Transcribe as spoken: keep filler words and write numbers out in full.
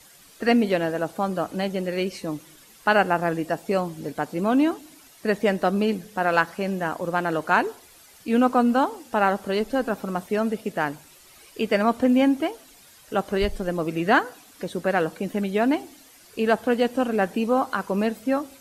tres millones de los fondos Next Generation para la rehabilitación del patrimonio, trescientos mil para la agenda urbana local y uno coma dos para los proyectos de transformación digital. Y tenemos pendientes los proyectos de movilidad, que superan los quince millones, y los proyectos relativos a comercio